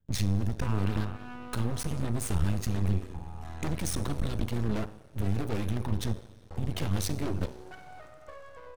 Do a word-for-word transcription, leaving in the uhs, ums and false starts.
ജീവിതത്തെ നേരിടാൻ കൗൺസിലിംഗ് എന്നെ സഹായിച്ചില്ലെങ്കിൽ എനിക്ക് സുഖം പ്രാപിക്കാനുള്ള വേറെ വഴികളെക്കുറിച്ച് എനിക്ക് ആശങ്കയുണ്ട്.